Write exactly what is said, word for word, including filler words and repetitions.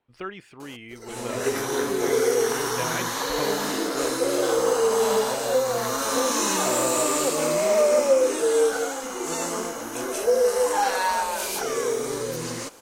thirty-three with uh,